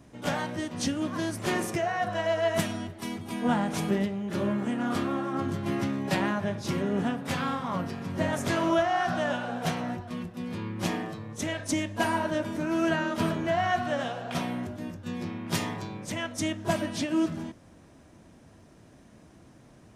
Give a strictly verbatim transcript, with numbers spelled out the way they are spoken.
But the truth is discovered. What's been going on now that you have gone? There's no other. Tempted by the fruit of another. Tempted by the truth.